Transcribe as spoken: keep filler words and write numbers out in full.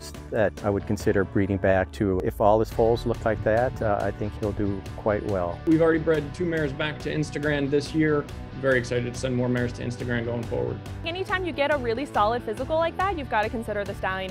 that I would consider breeding back to. If all his foals look like that, uh, I think he'll do quite well. We've already bred two mares back to Instagram this year. Very excited to send more mares to Instagram going forward. Anytime you get a really solid physical like that, you've got to consider the stallion.